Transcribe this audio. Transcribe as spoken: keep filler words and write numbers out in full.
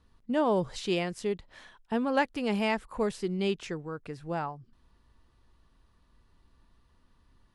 "No," she answered. "I'm electing a half course in nature work as well."